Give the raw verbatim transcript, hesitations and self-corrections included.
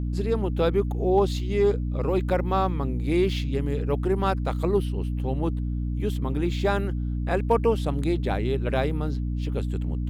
ذریعہ مُطٲبِق اوس یہِ رویکرما منگیش ییٚمہِ رویکرما تخلص اوس تھوٚومُت یُس منگلیشن الپاٹو سمگے جایہِ لڑایہِ منٛز شکست دِیُتمُت۔